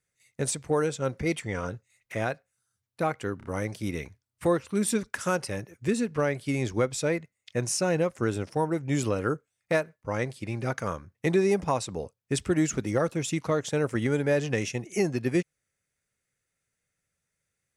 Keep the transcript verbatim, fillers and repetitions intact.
and support us on Patreon at Doctor Brian Keating. For exclusive content, visit Brian Keating's website and sign up for his informative newsletter at brian keating dot com. Into the Impossible is produced with the Arthur C. Clarke Center for Human Imagination in the Division